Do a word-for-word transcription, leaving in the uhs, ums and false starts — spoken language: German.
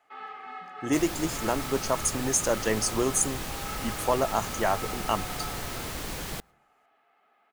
Lediglich Landwirtschaftsminister James Wilson blieb volle acht Jahre im Amt.